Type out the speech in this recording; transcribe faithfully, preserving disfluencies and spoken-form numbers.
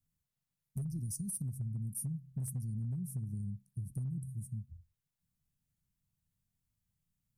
Wenn Sie das Haustelefon benutzen, müssen Sie eine Null vorwählen, auch bei Notrufen.